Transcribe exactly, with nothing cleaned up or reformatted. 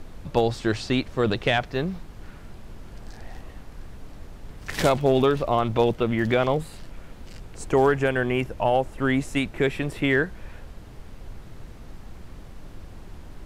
bolster seat for the captain. Cup holders on both of your gunnels. Storage underneath all three seat cushions here.